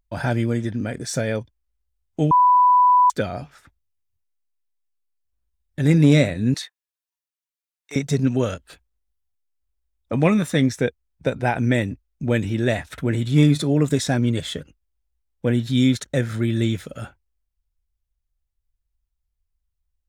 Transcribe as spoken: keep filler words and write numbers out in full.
or have you when he didn't make the sale, all stuff. And in the end, it didn't work. And one of the things that that, that meant when he left, when he'd used all of this ammunition, when he'd used every lever,